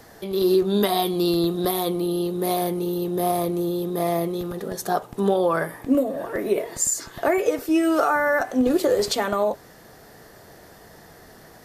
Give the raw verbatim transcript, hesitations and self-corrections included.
Many, many, many, many, many, many, when do I stop? More. More, yes. Alright, if you are new to this channel,